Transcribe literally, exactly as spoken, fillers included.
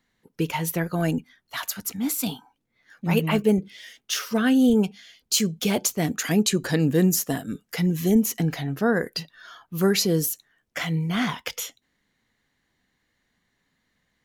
because they're going, that's what's missing, right? Mm-hmm. I've been trying to get them, trying to convince them, convince and convert versus connect.